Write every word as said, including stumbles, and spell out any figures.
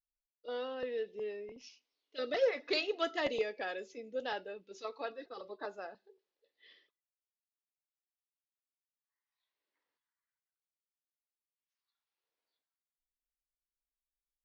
Ai, meu Deus. Também, quem botaria, cara, assim, do nada? A pessoa acorda e fala, vou casar.